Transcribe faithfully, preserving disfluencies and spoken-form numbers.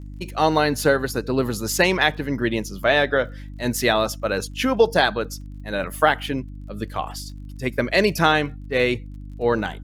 online service that delivers the same active ingredients as Viagra and Cialis, but as chewable tablets and at a fraction of the cost. You can take them anytime, day or night.